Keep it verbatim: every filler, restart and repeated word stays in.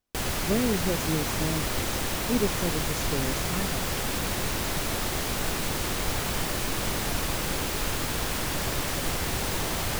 Wearing his new sandals, he discovered the stairs higher.